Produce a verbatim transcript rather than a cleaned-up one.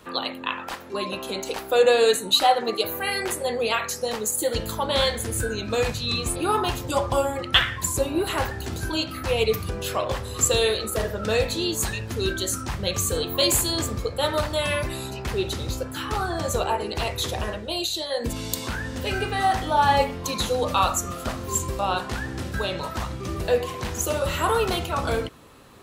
like app where you can take photos and share them with your friends and then react to them with silly comments and silly emojis. You are making your own app, so you have complete creative control. So instead of emojis, you could just make silly faces and put them on there. You could change the colors or add in extra animations. Think of it like digital arts and crafts, but way more fun. Okay, so how do we make our own